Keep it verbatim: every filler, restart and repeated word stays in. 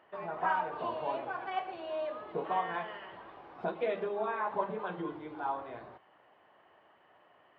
ทางบ้านเนี่ยสองคนพ่อแม่บีมถูกต้องนะสังเกตดูว่าคนที่มันอยู่ทีมเราเนี่ย